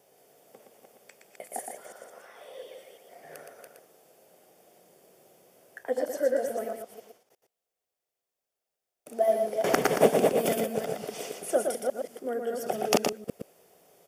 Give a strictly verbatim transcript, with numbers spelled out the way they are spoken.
I just heard this like leg and so we're just gonna